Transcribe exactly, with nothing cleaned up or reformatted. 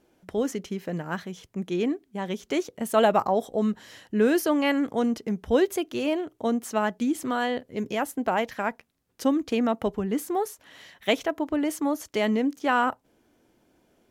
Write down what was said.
positive Nachrichten gehen. Ja, richtig. Es soll aber auch um Lösungen und Impulse gehen. Und zwar diesmal im ersten Beitrag zum Thema Populismus. Rechter Populismus, der nimmt ja